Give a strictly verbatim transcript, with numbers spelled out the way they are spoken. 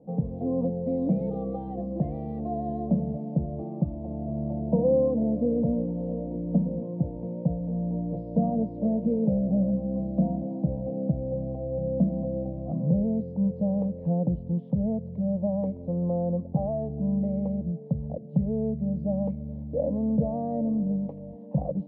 Du bist die Liebe meines Lebens, ohne dich ist alles vergebens. Am nächsten Tag hab ich den Schritt gewagt und meinem alten Leben Adieu gesagt, denn in deinem Blick hab ich